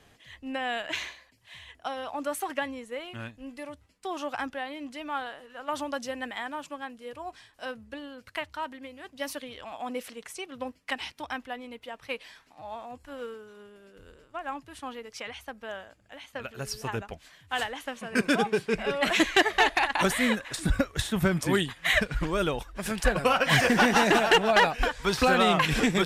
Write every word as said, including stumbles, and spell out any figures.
Mais euh, on doit s'organiser. Nous devons toujours un planning. L'agenda ديالنا معنا شنو غنديرو بالدقيقة بالمينوت. Bien sûr, on est flexible, donc كنحطو un planning et puis après on peut voilà, on peut changer داكشي على حسب على حسب لا ça dépend. Voilà, là ça ça dépend. حسين شنو فهمتي؟ وي والو ما فهمت انا. فوالا planning.